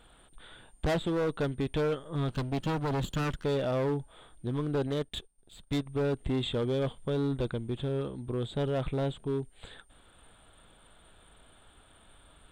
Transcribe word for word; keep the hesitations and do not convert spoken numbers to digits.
تاسو به کمپیوټر کمپیوټر به ریسټارټ کړئ او زمونږ د نیټ سپیډ به تیز شي او بیا خپل د کمپیوټر بروسر را خلاص کو